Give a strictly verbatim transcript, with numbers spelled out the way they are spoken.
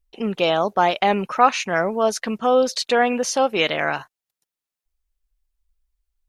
Nightingale by M. Kroshner was composed during the Soviet era.